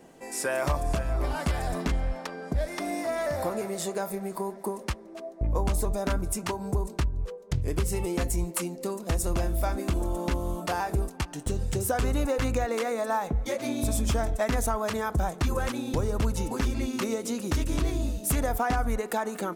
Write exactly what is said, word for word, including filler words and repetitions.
Say ho. Come give me sugar for me cocoa. Oh, what's up, and I'm eating bum bum. Baby, say me a tin tin to, and so when family home, bad yo. Sabi the baby girl, yeah, you lie. So so shy, and yes I when you pie. You any? Boy you bougie, bougie, be a jiggy, jiggy. See the fire with the carry camp.